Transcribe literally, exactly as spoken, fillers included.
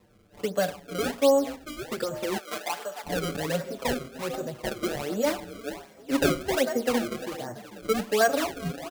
súper lejos, si conseguiste casos dermatológicos, muchos de ejemplos de I A, y te necesitas necesitar un puerro